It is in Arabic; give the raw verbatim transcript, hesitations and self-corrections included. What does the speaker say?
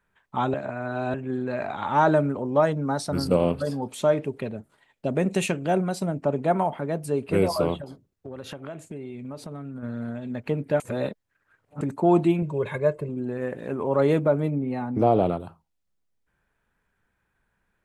على العالم الاونلاين، مثلا الاونلاين بالظبط. ويب سايت وكده. طب انت شغال مثلا ترجمة وحاجات زي كده، ولا بالظبط. شغال ولا شغال في مثلا آه، انك انت في في الكودينج والحاجات ال- القريبة مني يعني؟ لا لا لا لا.